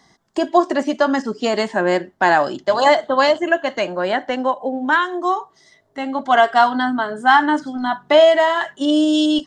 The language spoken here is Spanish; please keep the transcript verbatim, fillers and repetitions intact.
¿Qué postrecito me sugieres a ver para hoy? Te voy a, te voy a decir lo que tengo, ¿ya? Tengo un mango, tengo por acá unas manzanas, una pera y